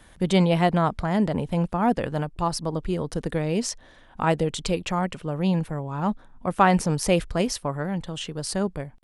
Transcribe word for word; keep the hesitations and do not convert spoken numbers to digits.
Virginia had not planned anything farther than a possible appeal to the Grays, either to take charge of Lorene for a while, or find some safe place for her until she was sober.